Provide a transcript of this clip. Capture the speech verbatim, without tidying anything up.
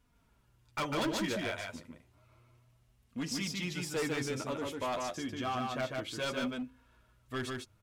I want, I want you to ask, ask me. me. We, we see, see Jesus say this in other spots too. John, John chapter seven, verse